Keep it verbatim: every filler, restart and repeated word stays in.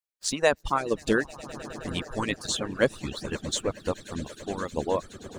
See that pile of dirt? And he pointed to some refuse that had been swept up from the floor of the loft.